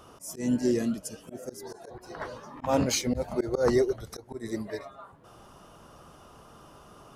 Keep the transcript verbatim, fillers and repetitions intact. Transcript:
Senge yanditse kuri Facebook ati “Mana ushimwe ku bibaye udutegurira imbere.